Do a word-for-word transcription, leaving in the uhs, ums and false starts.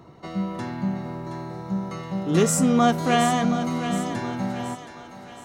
Listen, my friend,